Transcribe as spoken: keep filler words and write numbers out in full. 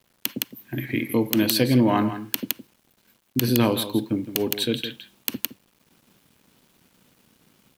And if we open a second one, this is how Scoop imports it.